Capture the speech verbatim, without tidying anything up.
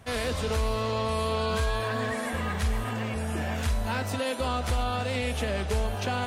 قتل گاهکاری که گم کرد